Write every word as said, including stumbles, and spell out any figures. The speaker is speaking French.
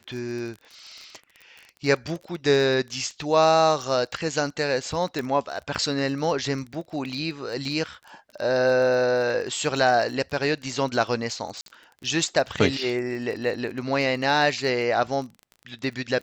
de, il y a beaucoup de- d'histoires euh, très intéressantes et moi, bah, personnellement, j'aime beaucoup liv- lire euh, sur la, la période, disons, de la Renaissance. Juste après Oui. les- le, le- le Moyen Âge et avant le début de la